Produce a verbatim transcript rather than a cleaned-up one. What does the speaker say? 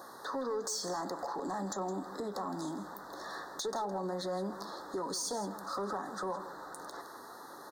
突如其来的苦难中遇到您，知道我们人有限和软弱，